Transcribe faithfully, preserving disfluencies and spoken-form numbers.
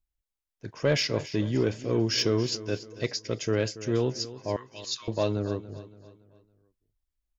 The crash of the U F O shows that extraterrestrials are also vulnerable.